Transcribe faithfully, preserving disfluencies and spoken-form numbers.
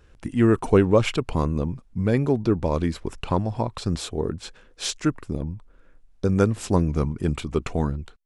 The Iroquois rushed upon them, mangled their bodies with tomahawks and swords, stripped them, and then flung them into the torrent.